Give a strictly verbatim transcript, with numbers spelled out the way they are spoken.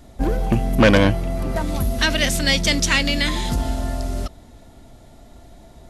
ไม่นะไงอ่ะประเด็นสนัยจันชัยนี่นะ